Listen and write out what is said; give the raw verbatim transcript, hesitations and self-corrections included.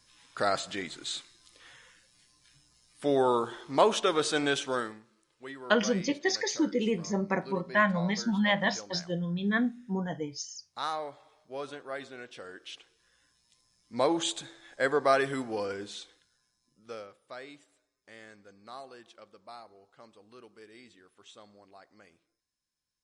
Christ Jesus. For most of us in this room, we were Els objectes que s'utilitzen per portar només monedes es denominen moneders. I wasn't raised in a church. Most everybody who was, the faith and the knowledge of the Bible comes a little bit easier for someone like me.